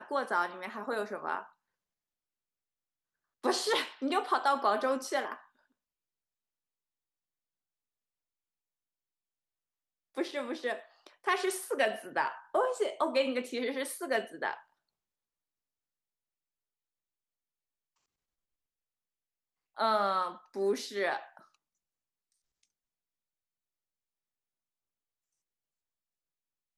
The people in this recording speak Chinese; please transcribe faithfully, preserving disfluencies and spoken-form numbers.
过早里面还会有什么？不是，你就跑到广州去了。不是不是，它是四个字的。我先我给你个提示，是四个字的。嗯，不是。